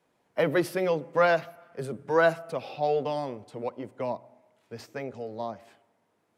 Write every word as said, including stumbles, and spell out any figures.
Every single breath is a breath to hold on to what you've got, this thing called life.